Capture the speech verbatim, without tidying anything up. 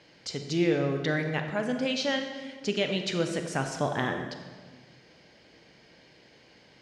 to do during that presentation to get me to a successful end.